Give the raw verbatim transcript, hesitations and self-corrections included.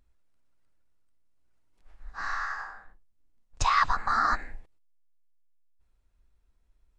Tap 'em on.